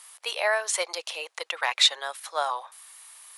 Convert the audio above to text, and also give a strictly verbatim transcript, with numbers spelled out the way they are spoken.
The arrows indicate the direction of flow.